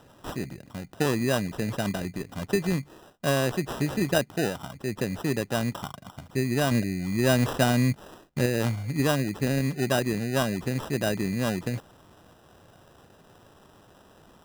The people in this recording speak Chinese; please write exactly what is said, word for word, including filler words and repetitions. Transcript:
次元哈，破一万五千三百点哈，最近呃是持续在破哈，这整数的关卡了哈，这一万五、一万三，呃一万五千五百点、一万五千四百点、一万五千。